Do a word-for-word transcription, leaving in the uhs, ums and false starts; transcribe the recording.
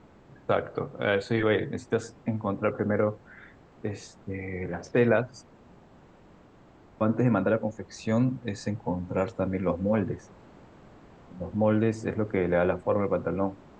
Exacto, a eso iba a ir. Necesitas encontrar primero este, las telas. Antes de mandar a confección es encontrar también los moldes. Los moldes es lo que le da la forma al pantalón.